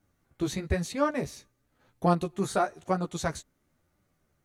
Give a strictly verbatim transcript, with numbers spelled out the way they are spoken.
tus intenciones, cuando tus, cuando tus acciones